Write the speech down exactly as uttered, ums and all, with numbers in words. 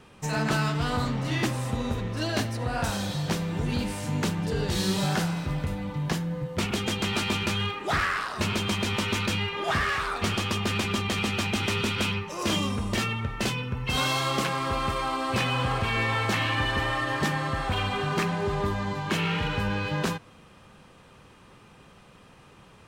Ça m'a rendu fou de toi, oui fou de toi. Waouh, waouh, ouh, oh.